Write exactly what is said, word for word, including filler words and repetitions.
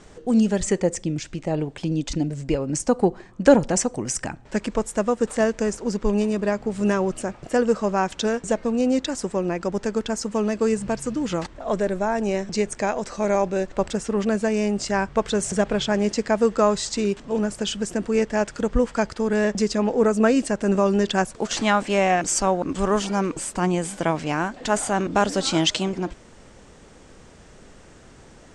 W Uniwersyteckim Szpitalu Klinicznym w Białymstoku Dorota Sokulska. Taki podstawowy cel to jest uzupełnienie braków w nauce. Cel wychowawczy, zapełnienie czasu wolnego, bo tego czasu wolnego jest bardzo dużo. Oderwanie dziecka od choroby poprzez różne zajęcia, poprzez zapraszanie ciekawych gości. U nas też występuje teatr Kroplówka, który dzieciom urozmaica ten wolny czas. Uczniowie są w różnym stanie zdrowia, czasem bardzo ciężkim.